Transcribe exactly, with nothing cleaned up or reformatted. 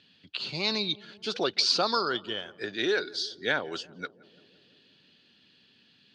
Canny, just like summer again. It is. Yeah, it was